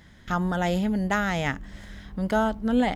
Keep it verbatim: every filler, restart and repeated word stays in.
ทำอะไรให้มันได้อ่ะมันก็นั่นแหละ